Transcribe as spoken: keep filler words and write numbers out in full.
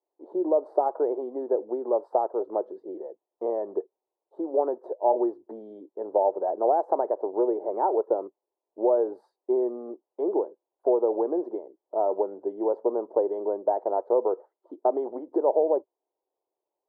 he loved soccer, and he knew that we loved soccer as much as he did. And he wanted to always be involved with that. And the last time I got to really hang out with him was in England for the women's game, uh, when the U S women played England back in October. He, I mean, we did a whole, like,